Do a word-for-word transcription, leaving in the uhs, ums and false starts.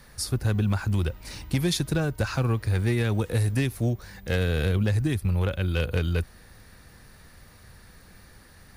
وصفتها بالمحدودة. كيفاش ترى التحرك هذايا وأهدافه آه والأهداف من وراء ال